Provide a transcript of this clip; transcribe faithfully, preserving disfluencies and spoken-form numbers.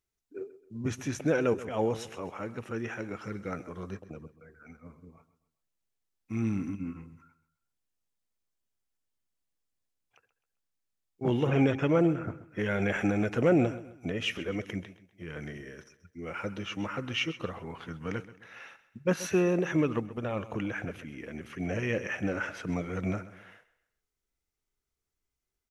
باستثناء لو في عواصف او حاجه، فدي حاجه خارجه عن ارادتنا بقى يعني. آه. امم والله نتمنى، يعني احنا نتمنى نعيش في الاماكن دي يعني. ما حدش ما حدش يكره، واخد بالك. بس نحمد ربنا على كل اللي احنا فيه، يعني في النهايه احنا احسن من غيرنا.